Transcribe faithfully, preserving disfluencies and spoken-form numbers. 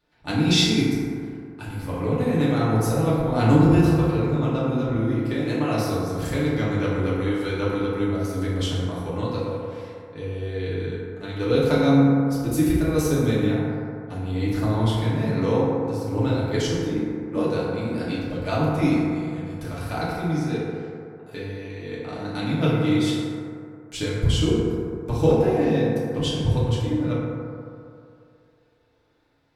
אני אישית, אני כבר לא נהנה מהמוצר, אני לא מדבר איתך בכלל גם על דאבליו דאבליו אי, כן? אין מה לעשות, זה חלק גם מ-דאבליו דאבליו אי ו-דאבליו דאבליו אי מאכזבים בשנים האחרונות, אבל אני מדבר איתך גם ספציפית על רסלמניה, אני אהיה איתך ממש כן, לא, זה לא מרגש אותי, לא יודע, אני התבגרתי, אני התרחקתי מזה, אני מרגיש שהם פשוט פחות, לא שהם פחות משקיעים, אלא